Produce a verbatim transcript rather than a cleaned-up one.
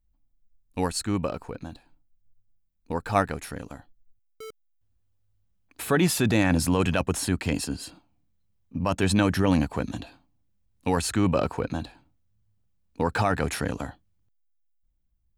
Or scuba equipment. Or cargo trailer. Freddy's sedan is loaded up with suitcases, but there's no drilling equipment. Or scuba equipment. Or cargo trailer.